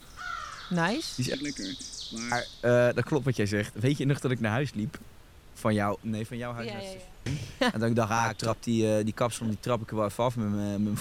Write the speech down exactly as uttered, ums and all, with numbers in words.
Nice. Die is echt lekker. Maar uh, dat klopt wat jij zegt. Weet je nog dat ik naar huis liep? Van jou, nee, van jouw huis. Ja, ja, ja. En dat ik dacht, ah, ik trap die, uh, die kapsel, die trap ik er wel even af met mijn